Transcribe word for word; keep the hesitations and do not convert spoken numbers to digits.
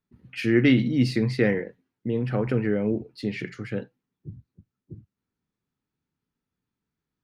直隶义兴县人，明朝政治人物、进士出身。